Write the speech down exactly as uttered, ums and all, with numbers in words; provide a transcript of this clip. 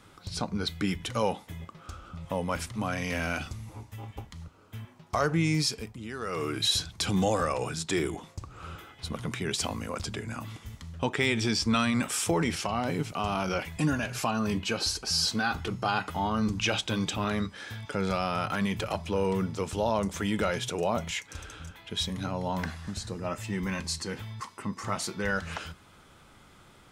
Something just beeped. Oh, oh my my uh, Arby's Euros tomorrow is due. So my computer's telling me what to do now. Okay, it is nine forty-five. Uh, the internet finally just snapped back on just in time because uh, I need to upload the vlog for you guys to watch. Just seeing how long. I've still got a few minutes to compress it there.